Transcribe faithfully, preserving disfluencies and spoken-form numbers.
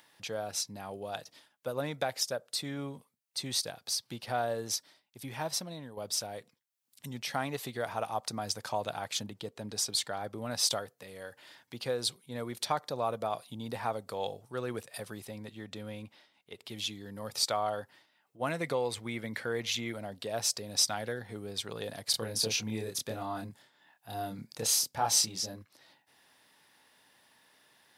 dress, now what? But let me back step two, two steps, because if you have somebody on your website and you're trying to figure out how to optimize the call to action to get them to subscribe, we want to start there because, you know, we've talked a lot about you need to have a goal really with everything that you're doing. It gives you your North Star. One of the goals we've encouraged you and our guest, Dana Snyder, who is really an expert in social media that's been on um, this past season.